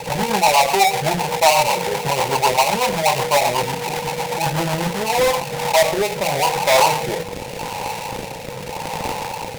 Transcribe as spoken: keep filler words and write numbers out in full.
Видимо, молоток будет поломать. То есть мы в любой момент можем с вами удлинить его посредством вот второй степени.